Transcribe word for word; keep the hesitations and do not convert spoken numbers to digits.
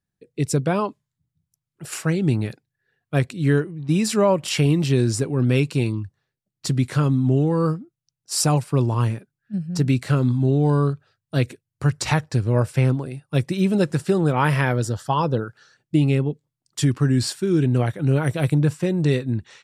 it's about framing it. Like you're, these are all changes that we're making to become more self-reliant, mm-hmm. to become more like protective of our family. Like the, even like the feeling that I have as a father, being able to produce food and know I can, know I, I can defend it and